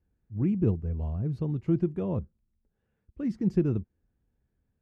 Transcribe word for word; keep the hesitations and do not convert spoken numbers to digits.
rebuild their lives on the truth of God. Please consider the